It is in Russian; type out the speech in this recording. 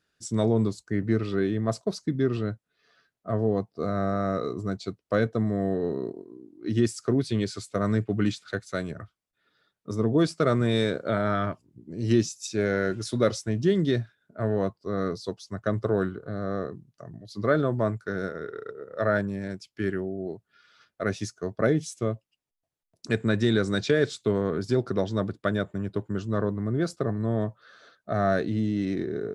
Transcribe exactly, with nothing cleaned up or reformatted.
на лондонской бирже и московской бирже. Вот, значит, поэтому есть скрутинги со стороны публичных акционеров. С другой стороны, есть государственные деньги, вот, собственно, контроль там, у Центрального банка ранее, теперь у российского правительства. Это на деле означает, что сделка должна быть понятна не только международным инвесторам, но и